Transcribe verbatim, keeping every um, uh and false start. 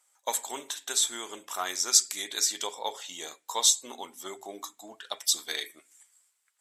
Aufgrund des höheren Preises gilt es jedoch auch hier, Kosten und Wirkung gut abzuwägen.